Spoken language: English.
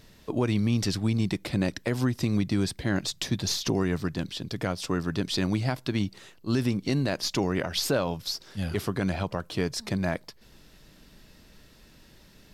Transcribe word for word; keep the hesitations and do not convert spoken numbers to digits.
But what he means is we need to connect everything we do as parents to the story of redemption, to God's story of redemption. And we have to be living in that story ourselves yeah. if we're going to help our kids connect